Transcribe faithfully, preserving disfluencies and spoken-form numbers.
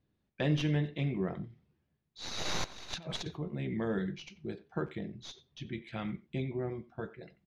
Benjamin Ingram subsequently merged with Perkins to become Ingram Perkins.